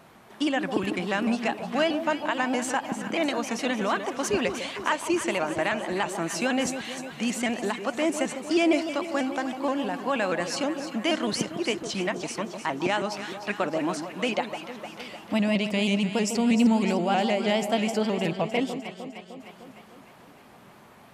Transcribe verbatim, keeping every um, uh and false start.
y la República Islámica vuelvan a la mesa de negociaciones lo antes posible. Así se levantarán las sanciones, dicen las potencias, y en esto cuentan con la colaboración de Rusia y de China, que son aliados, recordemos, de Irán. Bueno, Erika, ¿y el impuesto mínimo global ya está listo sobre el papel?